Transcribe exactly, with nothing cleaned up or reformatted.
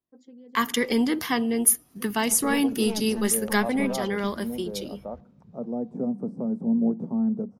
After independence, the Viceroy in Fiji was the Governor-General of Fiji. I'd like to emphasize one more time that